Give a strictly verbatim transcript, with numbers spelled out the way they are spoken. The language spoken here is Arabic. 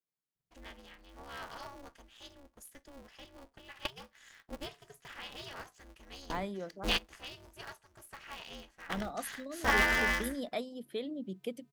تمام، يعني هو آه، هو كان حلو وقصته حلوة وكل حاجة، وبيحكي قصة حقيقية أصلًا كمان، أيوه صح. يعني تخيّلي إن دي أصلًا قصة حقيقية فعلًا، أنا أصلًا ف بيشدّني أي فيلم بيتكتب